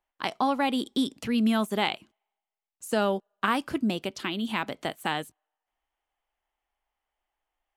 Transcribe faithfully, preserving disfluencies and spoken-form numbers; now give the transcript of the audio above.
I already eat three meals a day. So I could make a tiny habit that says,